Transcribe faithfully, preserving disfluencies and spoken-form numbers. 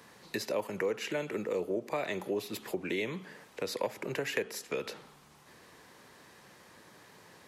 ist auch in Deutschland und Europa ein großes Problem, das oft unterschätzt wird.